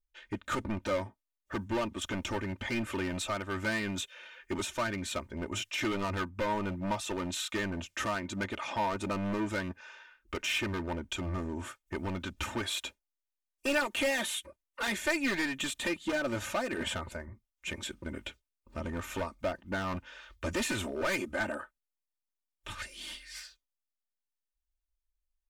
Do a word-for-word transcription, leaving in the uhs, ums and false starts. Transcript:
It couldn't, though. Her blood was contorting painfully inside of her veins. It was fighting something that was chewing on her bone and muscle and skin and trying to make it hard and unmoving. But Shimmer wanted to move. It wanted to twist. You know, Cass, I figured it'd just take you out of the fight or something, Jinx admitted, letting her flop back down. But this is way better. Please.